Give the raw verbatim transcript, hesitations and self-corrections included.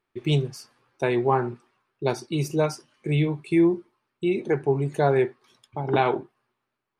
Filipinas, Taiwán, las islas Ryukyu y República de Palau.